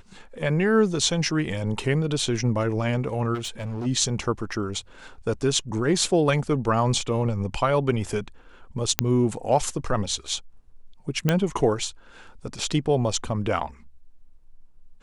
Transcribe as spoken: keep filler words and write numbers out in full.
And near the century end came the decision by landowners and lease interpreters that this graceful length of brownstone and the pile beneath it must move off the premises, which meant, of course, that the steeple must come down.